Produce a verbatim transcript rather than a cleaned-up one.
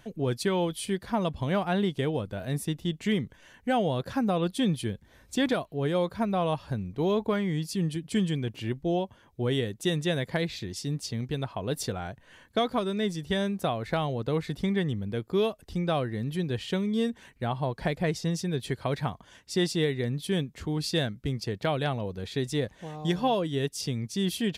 我就去看了朋友安利给我的 N C T Dream， 让我看到了俊俊。接着我又看到了很多关于俊俊俊俊的直播，我也渐渐的开始心情变得好了起来。高考的那几天早上，我都是听着你们的歌，听到任俊的声音，然后开开心心的去考场。谢谢任俊出现并且照亮了我的世界，以后也请继续